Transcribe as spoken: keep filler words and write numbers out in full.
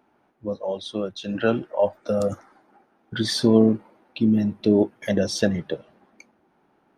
He was also a general of the Risorgimento and a senator.